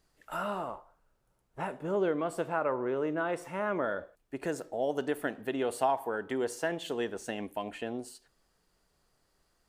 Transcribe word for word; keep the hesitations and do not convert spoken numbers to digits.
Oh, that builder must have had a really nice hammer. Because all the different video software do essentially the same functions.